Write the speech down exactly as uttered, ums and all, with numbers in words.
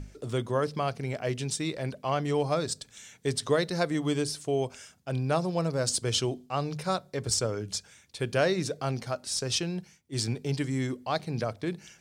The Growth Marketing Agency, and I'm your host. It's great to have you with us for another one of our special Uncut episodes. Today's Uncut session is an interview I conducted